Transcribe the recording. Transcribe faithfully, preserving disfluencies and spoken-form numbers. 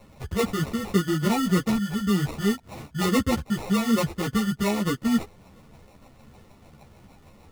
Processus que de grandes étapes du dossier, les répercussions lorsqu'un territoire est